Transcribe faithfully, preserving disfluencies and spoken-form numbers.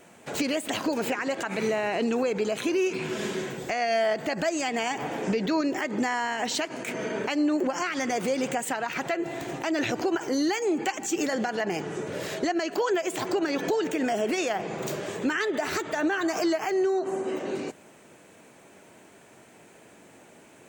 في رئاسة الحكومة في علاقة بالنواب إلى آخره، آه تبين بدون أدنى شك أنه وأعلن ذلك صراحة أن الحكومة لن تأتي إلى البرلمان. لما يكون رئيس الحكومة يقول كلمة هذه ما عنده حتى معنى إلا أنه